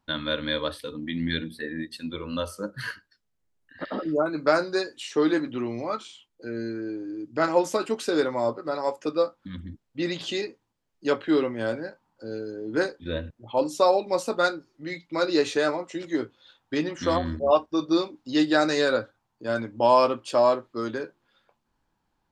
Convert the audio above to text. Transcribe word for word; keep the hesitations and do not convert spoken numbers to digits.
önem vermeye başladım. Bilmiyorum senin için durum nasıl? Yani ben de şöyle bir durum var. Ee, ben halı saha çok severim abi. Ben haftada Hı hı. bir iki yapıyorum yani. Ee, ve Güzel. halı saha olmasa ben büyük ihtimalle yaşayamam. Çünkü benim şu an Hmm. rahatladığım yegane yer. Yani bağırıp çağırıp böyle